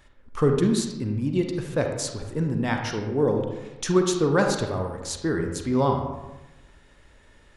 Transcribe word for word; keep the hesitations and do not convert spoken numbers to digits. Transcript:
produced immediate effects within the natural world to which the rest of our experience belong.